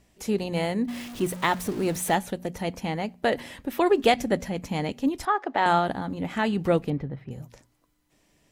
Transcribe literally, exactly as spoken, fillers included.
tuning in. He's absolutely obsessed with the Titanic. But before we get to the Titanic, can you talk about um, you know, how you broke into the field?